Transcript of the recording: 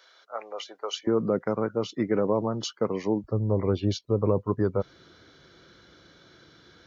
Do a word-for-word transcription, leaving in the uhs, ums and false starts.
en la situació de càrregues i gravàmens que resulten del registre de la propietat.